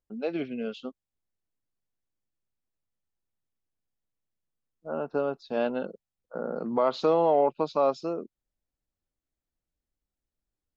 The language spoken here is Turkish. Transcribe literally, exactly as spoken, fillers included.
Ne düşünüyorsun? Evet, evet, yani e, Barcelona orta sahası